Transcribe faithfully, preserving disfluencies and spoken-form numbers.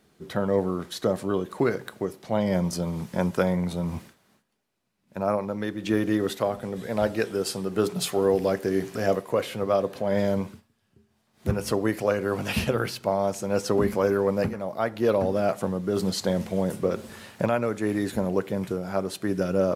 turn over stuff really quick with plans and, and things. And and I don't know, maybe J D was talking, to, and I get this in the business world, like they, they have a question about a plan, then it's a week later when they get a response, and it's a week later when they, you know, I get all that from a business standpoint, but, and I know J D is going to look into how to speed that up.